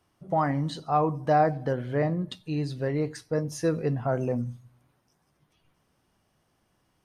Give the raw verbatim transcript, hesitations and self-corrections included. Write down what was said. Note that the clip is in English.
points out that the rent is very expensive in Harlem.